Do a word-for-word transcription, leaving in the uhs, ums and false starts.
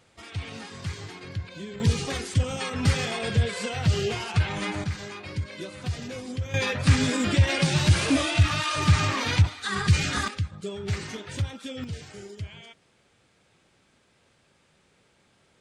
Don't waste your time to look around.